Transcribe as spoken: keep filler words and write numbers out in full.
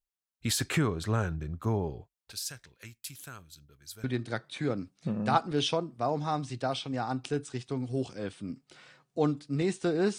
He secures land in Gaul to settle eighty thousand of his. Für den Draktüren. Mhm. Da hatten wir schon, warum haben sie da schon ihr Antlitz Richtung Hochelfen? Und nächste ist,